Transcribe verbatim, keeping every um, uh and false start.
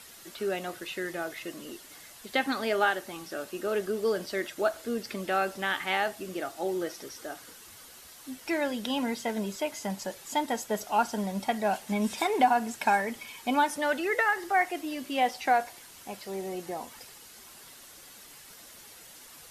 the two I know for sure dogs shouldn't eat. There's definitely a lot of things, though. If you go to Google and search what foods can dogs not have, you can get a whole list of stuff. Girly Gamer seventy-six sent, sent us this awesome Nintendo Nintendogs card and wants to know, do your dogs bark at the U P S truck? Actually, they don't.